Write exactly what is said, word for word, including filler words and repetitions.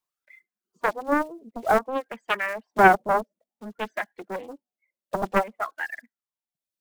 Suddenly, the elder listener smiled most imperceptibly, and the boy felt better.